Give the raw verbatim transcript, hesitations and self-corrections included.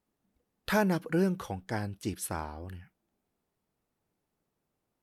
ถ้านับเรื่องของการจีบสาวเนี่ย